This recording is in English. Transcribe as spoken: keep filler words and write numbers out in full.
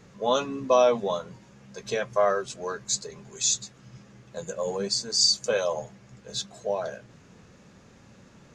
One by one, the campfires were extinguished, and the oasis fell as quiet.